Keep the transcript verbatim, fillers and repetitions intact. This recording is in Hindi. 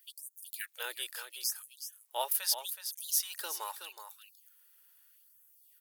घटना की ऑफिस ऑफिस का माहौल